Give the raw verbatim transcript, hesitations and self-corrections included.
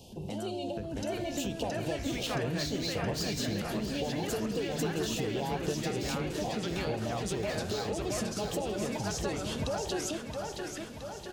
去看全是什么事情？我们针对这个血压跟这个心跳，我们要做什么？那重点是。